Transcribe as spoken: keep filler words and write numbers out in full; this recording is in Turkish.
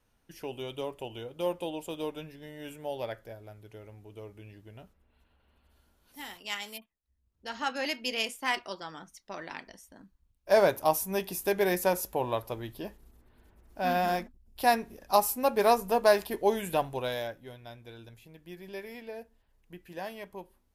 üç oluyor, dört oluyor. dört olursa dördüncü gün yüzme olarak değerlendiriyorum bu dördüncü günü. Ha, yani daha böyle bireysel o zaman sporlardasın. Evet, aslında ikisi de bireysel sporlar tabii ki. Hı hı. Ee, kend- aslında biraz da belki o yüzden buraya yönlendirildim. Şimdi birileriyle bir plan yapıp